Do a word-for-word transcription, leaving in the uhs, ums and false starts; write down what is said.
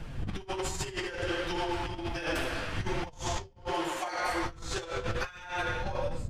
Don't say that you don't do that. You must go and fight for yourself and others.